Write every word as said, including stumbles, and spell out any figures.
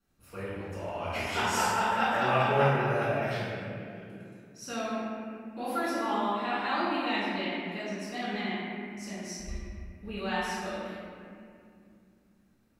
Inflatable dog. A lot more than that, actually. So, well, first of all, how, how have you guys been? Because it's been a minute since we last spoke.